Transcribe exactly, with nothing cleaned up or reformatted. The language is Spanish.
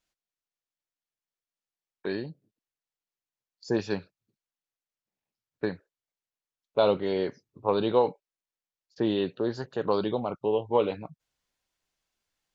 Sí, sí, sí, sí. Claro que Rodrigo, sí, tú dices que Rodrigo marcó dos goles, ¿no?